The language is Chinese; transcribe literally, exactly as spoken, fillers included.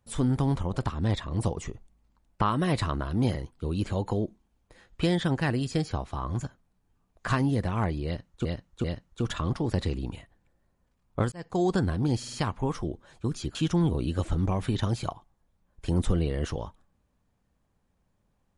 村东头的大卖场走去。大卖场南面有一条沟，边上盖了一间小房子，看夜的二爷就就就常住在这里面。而在沟的南面下坡处有几个，其中有一个坟包非常小，听村里人说，